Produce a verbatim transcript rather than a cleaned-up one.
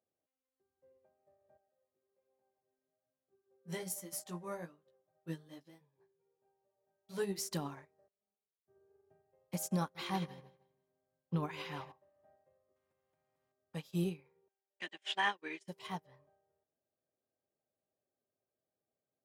This is the world we live in. Blue Star. It's not heaven nor hell. But here are the flowers of heaven.